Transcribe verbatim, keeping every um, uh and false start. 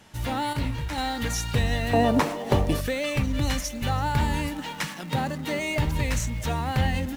Finally understand your famous line about a day I'd face in time.